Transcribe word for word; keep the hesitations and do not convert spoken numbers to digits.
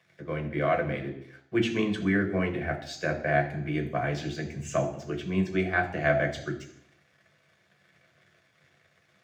They're going to be automated, which means we are going to have to step back and be advisors and consultants, which means we have to have expertise.